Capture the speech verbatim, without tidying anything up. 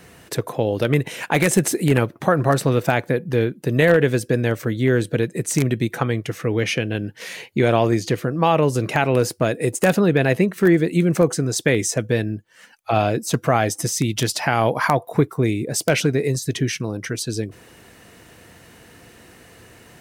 to cold. I mean, I guess it's, you know, part and parcel of the fact that the the narrative has been there for years, but it, it seemed to be coming to fruition, and you had all these different models and catalysts, but it's definitely been, I think for even even folks in the space have been uh, surprised to see just how how quickly, especially the institutional interest is in.